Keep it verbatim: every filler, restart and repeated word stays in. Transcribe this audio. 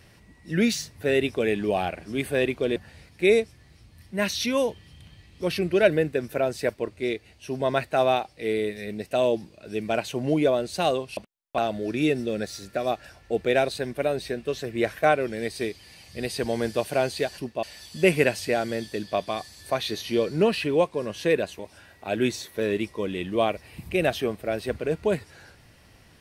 Luis Federico Leloir, Luis Federico Leloir, que nació coyunturalmente en Francia porque su mamá estaba eh, en estado de embarazo muy avanzado, estaba muriendo, necesitaba operarse en Francia, entonces viajaron en ese, en ese momento a Francia. Su papá, desgraciadamente el papá falleció, no llegó a conocer a, su, a Luis Federico Leloir, que nació en Francia, pero después